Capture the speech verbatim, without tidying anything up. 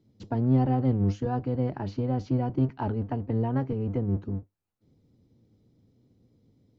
Espainiarraren museoak ere hasiera-hasieratik argitalpen lanak egiten ditu.